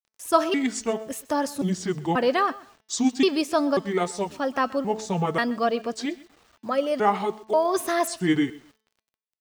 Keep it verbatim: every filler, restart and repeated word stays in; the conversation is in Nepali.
सही स्तर सुनिश्चित गरेर सूची विसङ्गतिलाई सफलतापूर्वक समाधान गरेपछि मैले राहतको सास फेरे।